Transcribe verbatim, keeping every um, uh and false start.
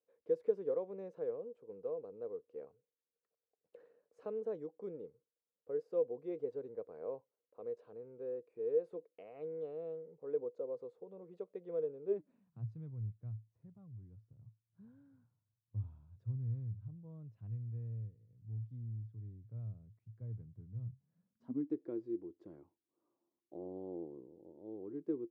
계속해서 여러분의 사연 조금 더 만나볼게요. 삼사육구 님, 벌써 모기의 계절인가 봐요. 밤에 자는데 계속 앵앵 벌레 못 잡아서 손으로 휘적대기만 했는데 아침에 보니까 태박 물렸어요. 와, 저는 한번 자는데 모기 소리가 귓가에 맴돌면 잡을 때까지 못 자요. 어, 어 어릴 때부터